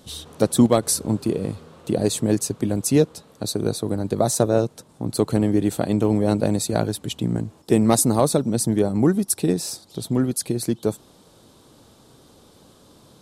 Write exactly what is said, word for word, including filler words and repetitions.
der Zuwachs und die, die Eisschmelze bilanziert, also der sogenannte Wasserwert. Und so können wir die Veränderung während eines Jahres bestimmen. Den Massenhaushalt messen wir am Mullwitz-Käse. Das Mullwitz-Käse liegt auf